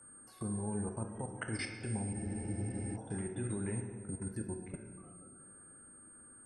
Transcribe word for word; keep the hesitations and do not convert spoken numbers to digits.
Selon le rapport que j'ai demandé, il comporte les deux volets que vous évoquez.